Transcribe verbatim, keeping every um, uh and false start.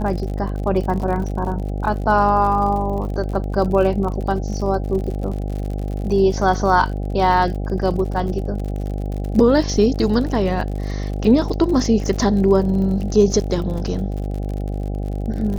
rajin kah kalau di kantor yang sekarang? Atau tetap gak boleh melakukan sesuatu gitu di sela-sela ya kegabutan gitu? Boleh sih, cuman kayak kayaknya aku tuh masih kecanduan gadget ya mungkin. Mm-hmm.